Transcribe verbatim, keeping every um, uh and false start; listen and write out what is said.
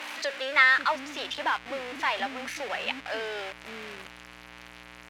จุดนี้นะเอาสีที่แบบมึงใส่แล้วมึงสวยอ่ะเออ